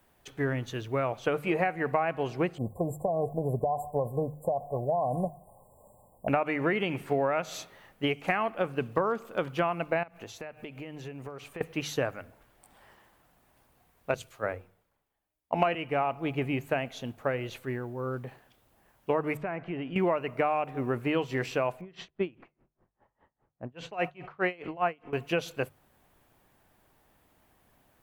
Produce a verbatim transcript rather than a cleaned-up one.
experience as well. So if you have your Bibles with you, please turn with me to the Gospel of Luke chapter one. And I'll be reading for us the account of the birth of John the Baptist. That begins in verse fifty-seven. Let's pray. Almighty God, we give you thanks and praise for your word. Lord, we thank you that you are the God who reveals yourself. You speak. And just like you create light with just the